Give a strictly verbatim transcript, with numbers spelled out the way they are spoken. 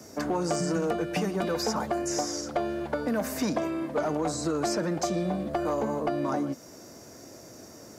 It was uh, a period of silence and of fear. I was uh, seventeen, uh, my